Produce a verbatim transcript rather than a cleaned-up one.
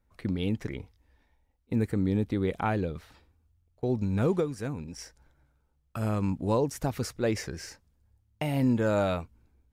documentary in the community where I live called No-Go Zones, um, World's Toughest Places. And uh,